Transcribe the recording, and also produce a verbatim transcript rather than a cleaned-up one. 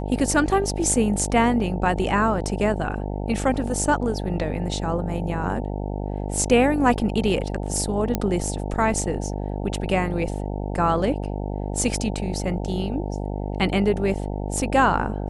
He could sometimes be seen standing by the hour together in front of the sutler's window in the Charlemagne yard, staring like an idiot at the sordid list of prices which began with garlic, sixty-two centimes, and ended with cigar,